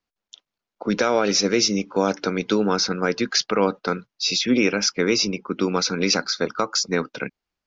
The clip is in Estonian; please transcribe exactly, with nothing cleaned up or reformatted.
Kui tavalise vesinikuaatomi tuumas on vaid üks prooton, siis üliraske vesiniku tuumas on lisaks veel kaks neutroni.